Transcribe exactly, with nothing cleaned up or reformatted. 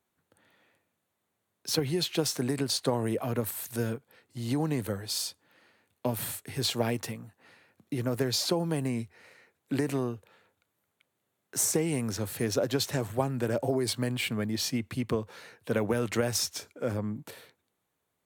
So here's just a little story out of the universe of his writing. You know, there's so many little sayings of his. I just have one that I always mention when you see people that are well-dressed um,